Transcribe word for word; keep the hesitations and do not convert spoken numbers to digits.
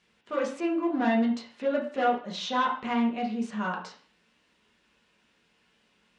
For a single moment, Philip felt a sharp pang at his heart.